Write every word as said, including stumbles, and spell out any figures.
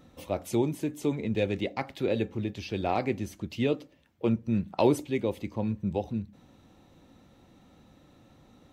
Fraktionssitzung, in der wir die aktuelle politische Lage diskutiert und einen Ausblick auf die kommenden Wochen